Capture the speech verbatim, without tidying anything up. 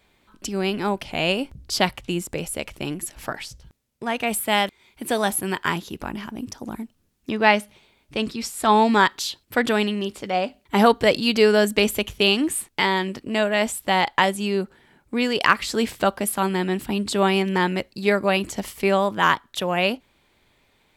doing okay, check these basic things first. Like I said, it's a lesson that I keep on having to learn. You guys, thank you so much for joining me today. I hope that you do those basic things and notice that as you really actually focus on them and find joy in them, you're going to feel that joy